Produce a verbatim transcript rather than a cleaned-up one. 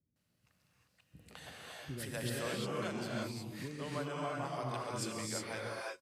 Vielleicht sollten wir ganz nur meine Mama hat eine Hanselige geheiratet.